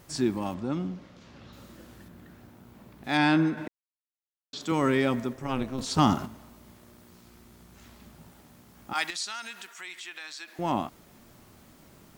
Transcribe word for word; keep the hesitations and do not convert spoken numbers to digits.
of them. And the story of the prodigal son. I decided to preach it as it was.